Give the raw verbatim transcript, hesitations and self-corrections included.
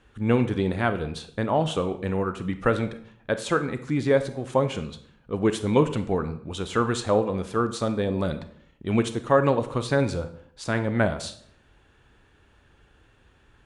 known to the inhabitants, and also in order to be present at certain ecclesiastical functions, of which the most important was a service held on the third Sunday in Lent, in which the Cardinal of Cosenza sang a Mass.